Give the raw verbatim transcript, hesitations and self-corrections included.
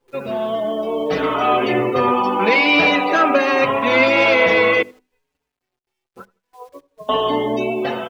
Go, now you go. Please come back, dear. Oh.